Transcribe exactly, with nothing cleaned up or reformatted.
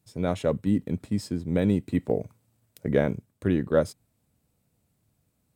and thou shalt beat in pieces many people. Again, pretty aggressive.